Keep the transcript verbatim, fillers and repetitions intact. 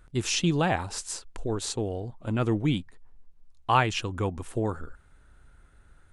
If she lasts, poor soul, another week, I shall go before her."